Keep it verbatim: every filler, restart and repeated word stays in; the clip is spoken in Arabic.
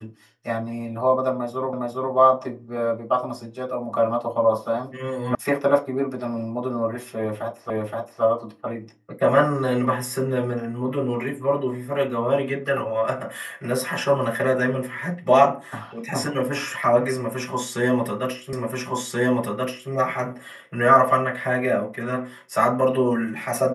يعني اللي هو بدل ما يزوروا ما يزوروا بعض ب بيبعتوا مسدجات أو مكالمات وخلاص فاهم؟ إمم، إمم. في اختلاف كبير بين المدن والريف في في حتّة في حتّة العادات والتقاليد دي. كمان أنا باحس إن من المدن والريف برضه في فرق جوهري جدًا، هو الناس حشوة مناخيرها دايمًا في حياة بعض، وتحس إن ما فيش حواجز، ما فيش خصوصية، ما تقدرش ما فيش خصوصية، ما تقدرش تمنع حد إنه يعرف عنك حاجة أو كده، ساعات برضه الحسد